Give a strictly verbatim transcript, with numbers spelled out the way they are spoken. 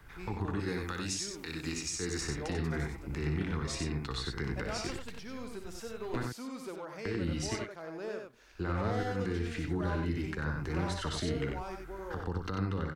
ocurrida en París el dieciséis de septiembre de mil novecientos setenta y siete. Él sí, la más grande figura lírica de nuestro siglo, aportando al